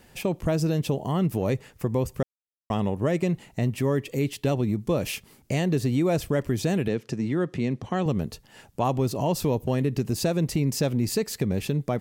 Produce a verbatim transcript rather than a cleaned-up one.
special presidential envoy for both President Ronald Reagan and George H W Bush, and as a U S representative to the European Parliament. Bob was also appointed to the seventeen seventy-six Commission by